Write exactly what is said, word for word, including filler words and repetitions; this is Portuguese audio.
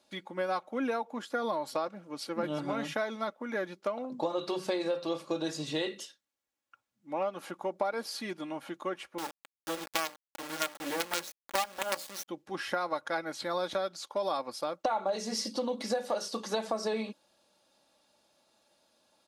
e comer na colher o costelão, sabe? Você vai uhum. desmanchar ele na colher, de tão... Quando tu fez a tua, ficou desse jeito? Mano, ficou parecido, não ficou tipo... na colher, mas se tu puxava a carne assim, ela já descolava, sabe? Tá, mas e se tu não quiser, se tu quiser fazer em...